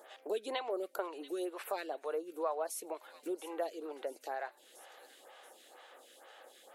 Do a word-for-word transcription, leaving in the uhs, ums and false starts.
gojine mono kan igoye go fala bore yidwa wasibon no dinda irun dantara